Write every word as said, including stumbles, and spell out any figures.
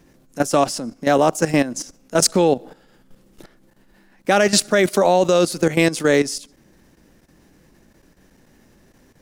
That's awesome. Yeah, lots of hands. That's cool. God, I just pray for all those with their hands raised.